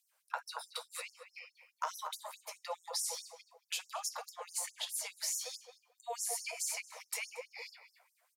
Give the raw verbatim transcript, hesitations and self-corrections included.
à te retrouver, à retrouver tes dons aussi. Je pense que ton message, c'est aussi oser s'écouter